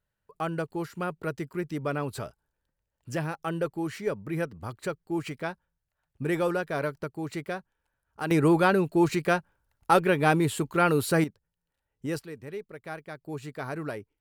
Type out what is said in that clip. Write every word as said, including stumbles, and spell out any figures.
अण्डकोशमा प्रतिकृति बनाउँछ जहाँ अण्डकोशीय बृहत् भक्षक कोशिका, मृगौलाका रक्त कोशिका अनि रोगाणु कोशिका अग्रगामी शुक्राणुसहित यसले धेरै प्रकारका कोशिकाहरूलाई